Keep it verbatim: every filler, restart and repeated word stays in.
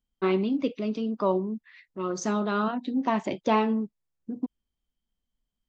vài miếng thịt lên trên cùng, rồi sau đó chúng ta sẽ chan nước